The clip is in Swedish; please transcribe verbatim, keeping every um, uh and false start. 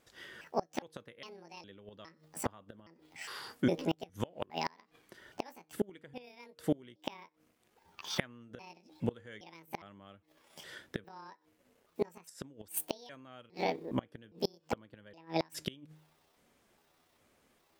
Och trots att det är en modell i lådan så hade man sjukt mycket val att göra. Det var så två olika huvuden, två olika händer, både höger och vänster armar. Det var några små stenar man kunde byta, man kunde välja skink.